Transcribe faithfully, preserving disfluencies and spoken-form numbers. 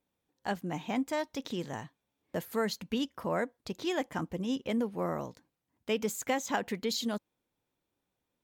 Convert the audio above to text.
of Magenta Tequila, the first B Corp tequila company in the world. They discuss how traditional